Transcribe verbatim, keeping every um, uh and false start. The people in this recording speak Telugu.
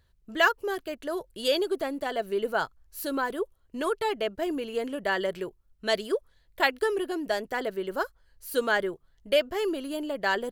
బ్లాక్ మార్కెట్లో ఏనుగు దంతాల విలువ సుమారు నూట డబ్బై మిలియన్లు డాలర్లు మరియు ఖడ్గమృగం దంతాల విలువ సుమారు డబ్బై మిలియన్ల డాలర్లు.